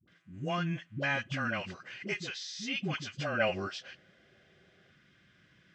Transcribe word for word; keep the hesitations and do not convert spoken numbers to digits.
one bad turnover. It's a sequence of turnovers